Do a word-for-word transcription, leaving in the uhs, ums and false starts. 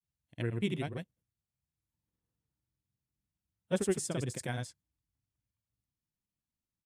and repeat it, right? Let's trace some of this, guys.